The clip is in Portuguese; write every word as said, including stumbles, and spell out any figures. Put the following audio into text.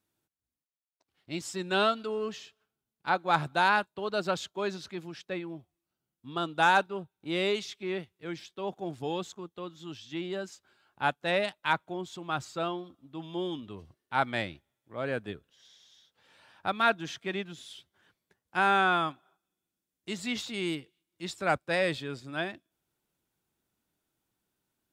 ensinando-os a guardar todas as coisas que vos tenho mandado, e eis que eu estou convosco todos os dias até a consumação do mundo. Amém. Glória a Deus. Amados, queridos, ah, existem estratégias, né,